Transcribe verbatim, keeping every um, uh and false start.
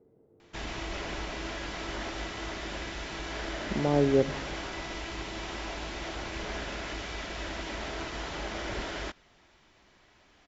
Майер.